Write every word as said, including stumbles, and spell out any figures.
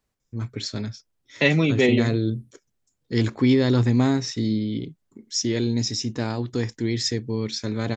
más personas. Es muy Al bello. final, él cuida a los demás y si él necesita autodestruirse por salvar